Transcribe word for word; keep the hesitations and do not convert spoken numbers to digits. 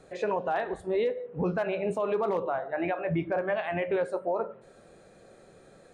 reaction होता है उसमें ये घुलता नहीं, इनसॉल्युबल होता है, यानी कि अपने बीकर में N A to S O four